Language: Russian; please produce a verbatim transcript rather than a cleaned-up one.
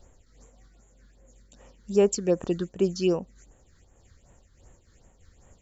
я тебя предупредил